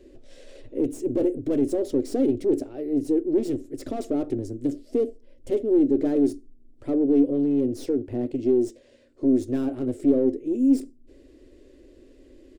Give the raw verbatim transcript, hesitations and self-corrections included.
It's but it, but it's also exciting too. It's it's a reason. It's cause for optimism. The fifth, technically, the guy who's probably only in certain packages, who's not on the field, he's